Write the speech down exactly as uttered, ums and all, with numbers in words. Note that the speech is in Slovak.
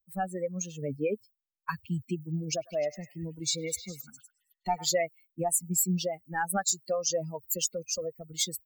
fáze nemôžeš vedieť, aký typ muža to je, aký mu bližšie nespoznáš. Takže ja si myslím, že naznačiť to, že ho chceš toho človeka bližšie